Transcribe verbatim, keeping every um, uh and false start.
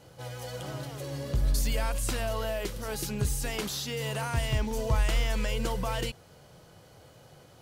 See, I tell every person the same shit. I am who I am, ain't nobody